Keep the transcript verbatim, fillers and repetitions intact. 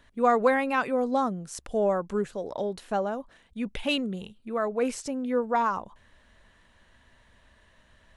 You are wearing out your lungs, poor, brutal old fellow. You pain me. You are wasting your row.